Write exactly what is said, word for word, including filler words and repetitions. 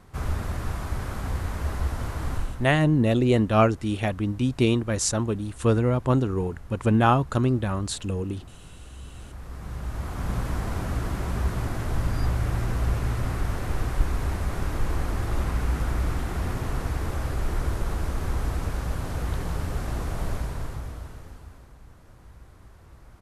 Nan, Nellie, and Dorothy had been detained by somebody further up on the road, but were now coming down slowly.